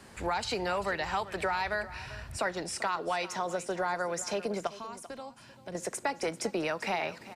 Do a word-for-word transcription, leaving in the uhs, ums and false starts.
Rushing over to help the driver, Sergeant Scott White tells us the driver was taken to the hospital, but is expected to be okay.